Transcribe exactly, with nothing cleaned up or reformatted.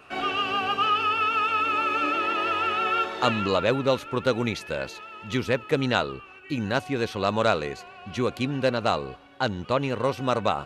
Amb la veu dels protagonistes, Josep Caminal, Ignacio de Solà Morales, Joaquim de Nadal, Antoni Ros Marbà,